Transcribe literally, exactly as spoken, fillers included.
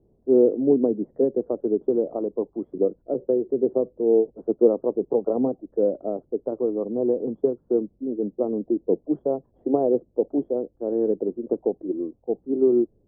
mult mai discrete față de cele ale păpușilor. Asta este de fapt o trăsătură aproape programatică a spectacolelor mele. Încerc să împing în planul întâi păpușa și mai ales păpușa care reprezintă copilul. Copilul